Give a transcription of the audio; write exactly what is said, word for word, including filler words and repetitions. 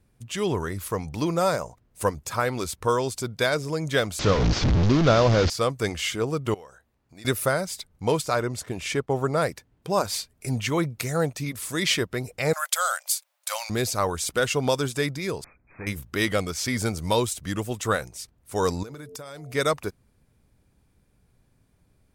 Jewelry from Blue Nile. From timeless pearls to dazzling gemstones, Blue Nile has something she'll adore. Need it fast? Most items can ship overnight. Plus, enjoy guaranteed free shipping and returns. Don't miss our special Mother's Day deals. Save big on the season's most beautiful trends. For a limited time, get up to